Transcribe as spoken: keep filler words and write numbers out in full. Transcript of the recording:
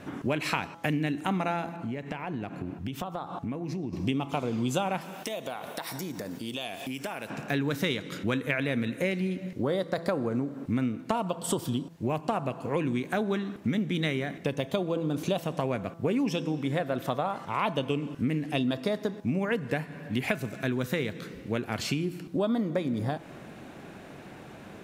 والحال أن الأمر يتعلق بفضاء موجود بمقر الوزارة تابع تحديدا إلى إدارة الوثائق والإعلام الآلي، ويتكون من طابق سفلي وطابق علوي أول من بناية تتكون من ثلاثة طوابق. ويوجد بهذا الفضاء عدد من المكاتب معدة لحفظ الوثائق والأرشيف، ومن بينها